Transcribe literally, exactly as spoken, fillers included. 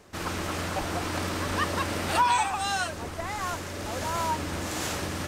Watch out. Hold on.